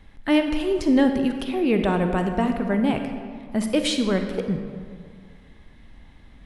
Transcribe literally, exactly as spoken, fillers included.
I am pained to note that you carry your daughter by the back of her neck, as if she were a kitten.